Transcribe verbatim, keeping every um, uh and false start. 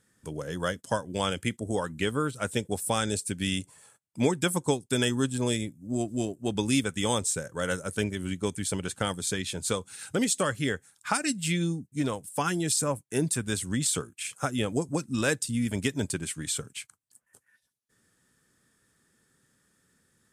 the way, right? Part one, and people who are givers, I think, will find this to be more difficult than they originally will will, will believe at the onset, right? I, I think as we go through some of this conversation. So let me start here. How did you, you know, find yourself into this research? How, you know, what what led to you even getting into this research?